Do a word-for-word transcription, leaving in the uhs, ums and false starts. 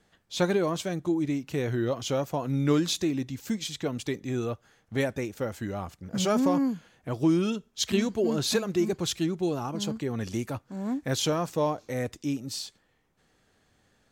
så kan det også være en god idé, kan jeg høre, at sørge for at nulstille de fysiske omstændigheder hver dag før fyreaften. At sørge for at rydde skrivebordet, mm. selvom det ikke er på skrivebordet, arbejdsopgaverne ligger. Mm. At sørge for, at ens